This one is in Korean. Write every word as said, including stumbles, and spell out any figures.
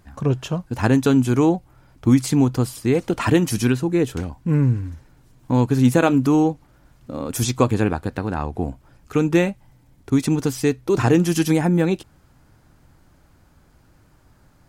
그렇죠. 다른 전주로 도이치모터스의 또 다른 주주를 소개해줘요. 음. 어, 그래서 이 사람도 어, 주식과 계좌를 맡겼다고 나오고 그런데 도이치모터스의 또 다른 주주 중에 한 명이